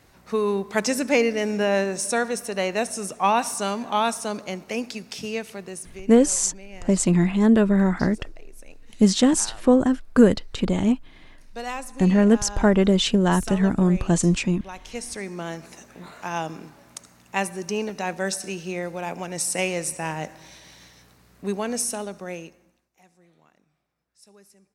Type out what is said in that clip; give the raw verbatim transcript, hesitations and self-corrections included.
who participated in the service today. This was awesome, awesome, and thank you, Kia, for this video. This, Man. placing her hand over her heart, is just full of good today. But as we, then her lips parted as she laughed at her own pleasantry. Black History Month, um, as the Dean of Diversity here, what I want to say is that we want to celebrate everyone. So it's important.